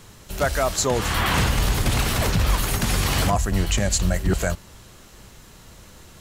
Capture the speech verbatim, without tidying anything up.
Back up, soldier. I'm offering you a chance to make your family.